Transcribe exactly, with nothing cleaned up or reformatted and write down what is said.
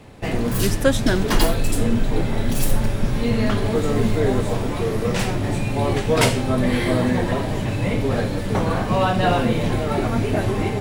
Листочным.